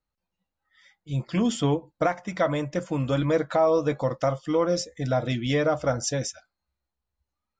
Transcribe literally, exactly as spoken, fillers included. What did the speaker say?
Incluso prácticamente fundó el mercado de cortar flores en la Riviera francesa.